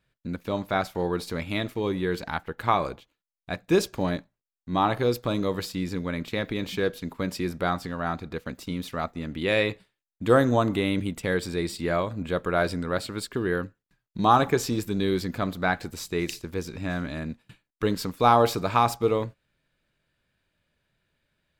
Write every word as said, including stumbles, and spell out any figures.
and the film fast forwards to a handful of years after college. At this point, Monica is playing overseas and winning championships, and Quincy is bouncing around to different teams throughout the N B A. During one game, he tears his A C L, jeopardizing the rest of his career. Monica sees the news and comes back to the States to visit him and bring some flowers to the hospital.